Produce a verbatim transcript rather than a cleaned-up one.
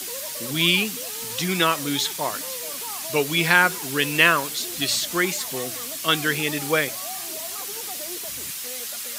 We do not lose heart, but we have renounced disgraceful, underhanded way.